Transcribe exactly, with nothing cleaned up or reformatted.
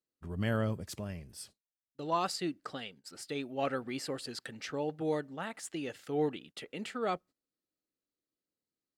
Romero explains. The lawsuit claims the State Water Resources Control Board lacks the authority to interrupt